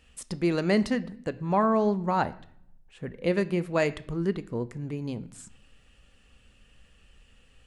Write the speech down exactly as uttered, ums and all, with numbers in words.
It's to be lamented that moral right should ever give way to political convenience.